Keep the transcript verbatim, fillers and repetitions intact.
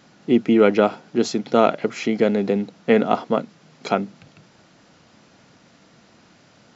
A P Rajah, Jacintha Abisheganaden and Ahmad Khan.